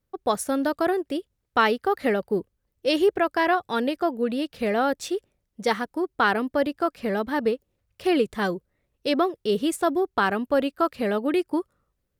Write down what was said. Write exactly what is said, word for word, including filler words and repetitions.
ପସନ୍ଦ କରନ୍ତି ପାଇକ ଖେଳକୁ । ଏହି ପ୍ରକାର ଅନେକଗୁଡ଼ିଏ ଖେଳ ଅଛି ଯାହାକୁ ପାରମ୍ପରିକ ଖେଳ ଭାବେ ଖେଳିଥାଉ ଏବଂ ଏହି ସବୁ ପାରମ୍ପରିକ ଖେଳଗୁଡ଼ିକୁ